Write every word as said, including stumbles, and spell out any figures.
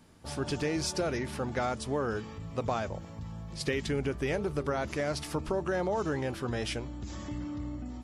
For today's study from God's Word, the Bible. Stay tuned at the end of the broadcast for program ordering information.